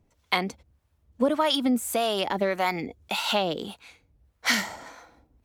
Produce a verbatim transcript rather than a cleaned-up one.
And what do I even say other than, hey?